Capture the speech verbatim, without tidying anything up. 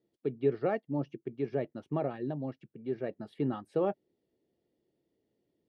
поддержать. Можете поддержать нас морально, можете поддержать нас финансово.